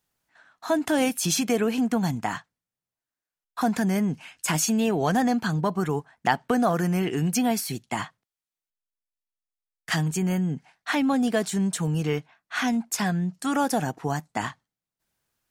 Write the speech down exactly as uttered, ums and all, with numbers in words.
헌터의 지시대로 행동한다. 헌터는 자신이 원하는 방법으로 나쁜 어른을 응징할 수 있다. 강진은 할머니가 준 종이를 한참 뚫어져라 보았다.